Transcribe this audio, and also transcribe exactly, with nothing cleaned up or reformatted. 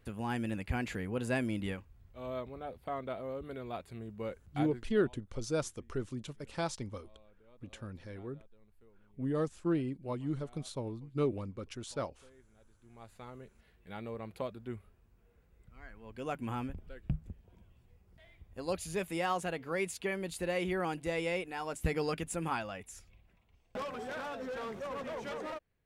lineman in the country. What does that mean to you? Uh, when I found out, uh, it meant a lot to me, but you appear to possess the privilege of a casting vote, returned Hayward. We are three, while you have consulted no one but yourself. I just do my assignment, and I know what I'm taught to do. All right, well, good luck, Muhammad. Thank you. It looks as if the Owls had a great scrimmage today here on day eight. Now let's take a look at some highlights.